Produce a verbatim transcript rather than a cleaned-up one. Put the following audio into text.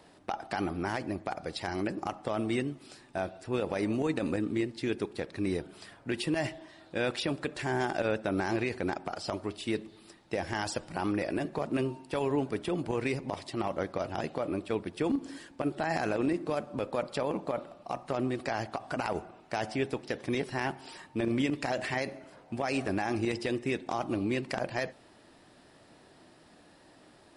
บะการอำนาจหนึ่งปะประชางนั้นอัดตอนมีนเพื่อไว้มวยดำเนินมีนเชื่อตกจัดขณีโดยเฉพาะขยมกทาตนางเรียกคณะปะสองประชิดแต่หาสปรามเนี่ยนั้นก็นึงเจ้ารุ่งประชุมพอเรียบอกชนะโดยก่อนหายก่อนนึงโจประชุมปันใต้เหล่านี้ก็เบิกก่อนโจก่อนอัดตอนมีนกายเกาะกระดาวกายเชื่อตกจัดขณีท้าหนึ่งมีนกายไทยไว้ตนางเฮียจังที่อัดหนึ่งมีนกายไทย